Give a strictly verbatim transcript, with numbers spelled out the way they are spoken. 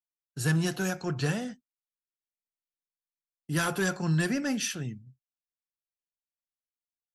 Ze mě to jako jde. Já to jako nevymýšlím.